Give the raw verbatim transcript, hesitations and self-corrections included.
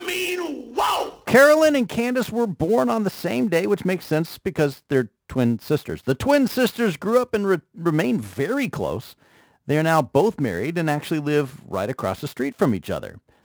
mean, whoa! Carolyn and Candace were born on the same day, which makes sense because they're twin sisters. The twin sisters grew up and re- remained very close. They are now both married and actually live right across the street from each other.